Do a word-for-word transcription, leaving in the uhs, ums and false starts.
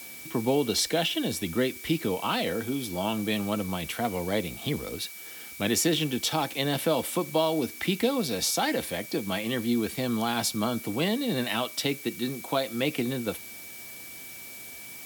Super Bowl discussion is the great Pico Iyer, who's long been one of my travel writing heroes. My decision to talk N F L football with Pico is a side effect of my interview with him last month when, in an outtake that didn't quite make it into the